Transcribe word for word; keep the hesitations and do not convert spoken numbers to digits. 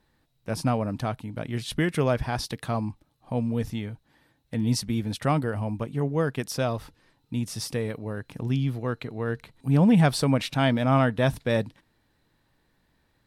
That's not what I'm talking about. Your spiritual life has to come home with you, and it needs to be even stronger at home, but your work itself needs to stay at work. Leave work at work. We only have so much time, and on our deathbed,